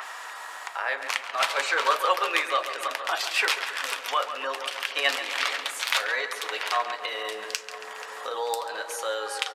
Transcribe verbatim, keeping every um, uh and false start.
I'm not quite sure. Let's open these up because I'm not sure what milk candy means. Alright, so they come in little and it says